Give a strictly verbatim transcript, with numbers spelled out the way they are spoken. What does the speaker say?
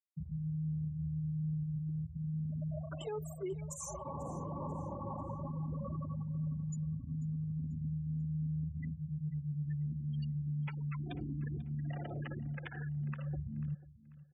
O que eu fiz?